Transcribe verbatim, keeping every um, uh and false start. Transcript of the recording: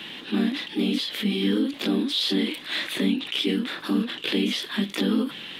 My needs for you don't say thank you, oh please I do.